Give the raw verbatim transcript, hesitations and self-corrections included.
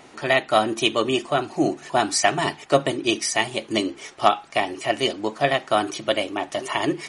บุคลากรที่บ่มีความรู้ความสามารถก็เป็นอีกสาเหตุหนึ่งเพราะการคัดเลือกบุคลากรที่บ่ได้มาตรฐาน